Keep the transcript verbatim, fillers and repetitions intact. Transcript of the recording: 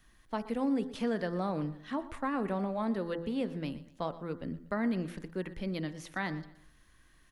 If I could only kill it alone, how proud Onawandah would be of me, thought Reuben, burning for the good opinion of his friend.